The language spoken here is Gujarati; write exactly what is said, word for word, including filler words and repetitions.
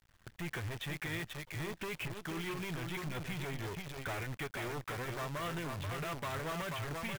કહે છે કે હું તે ખિસકોલીઓની નજીક નથી જઈ રહ્યો કારણ કે તેઓ કરડવામાં અને ઉછરડા પાડવામાં ઝડપી